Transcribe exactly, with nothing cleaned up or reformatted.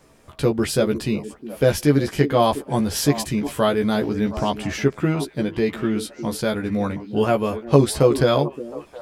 October seventeenth. Festivities kick off on the sixteenth, Friday night, with an impromptu strip cruise and a day cruise on Saturday morning. We'll have a host hotel